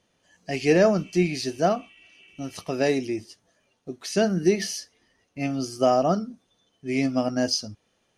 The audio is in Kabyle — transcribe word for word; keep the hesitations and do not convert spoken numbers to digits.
Agraw n tigejda n teqbaylit, ggten deg-s imeẓḍaren d yimeɣnasen.